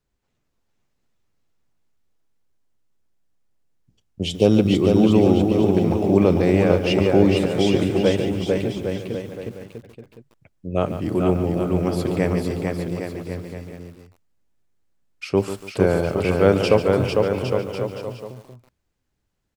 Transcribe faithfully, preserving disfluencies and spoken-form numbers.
مش ده اللي بيقولوا له المقولة اللي هي شافوي شافوي باين. لا، بيقولوا بيقولوا ممثل جامد جامد جامد جامد. شفت أشغال شقة.